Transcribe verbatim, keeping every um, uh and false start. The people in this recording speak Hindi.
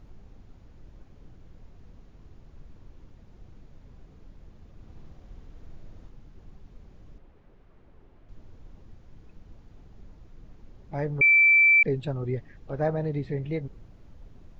भाई मुझे टेंशन हो रही है। पता है मैंने रिसेंटली एक